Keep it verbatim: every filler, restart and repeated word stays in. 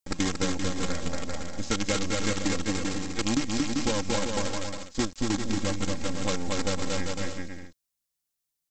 to be available for that one. They said it got to be at least twelve bars. So, so we can be done with that.